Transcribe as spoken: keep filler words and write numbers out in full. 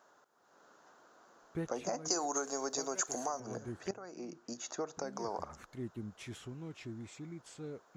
Поднятие уровня в одиночку манго. Первая и четвертая глава. В третьем часу ночи веселиться